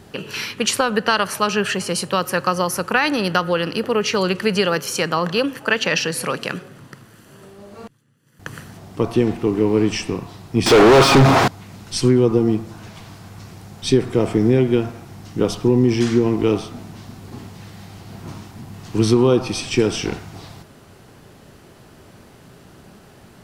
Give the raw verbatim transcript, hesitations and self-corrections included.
Вячеслав Битаров в сложившейся ситуации оказался крайне недоволен и поручил ликвидировать все долги в кратчайшие сроки. По тем, кто говорит, что не согласен с выводами Севкафэнерго, Газпром Межрегионгаз, вызывайте сейчас же